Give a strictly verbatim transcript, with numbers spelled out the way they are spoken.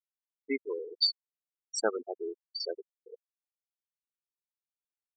equals seven hundred seventy-four.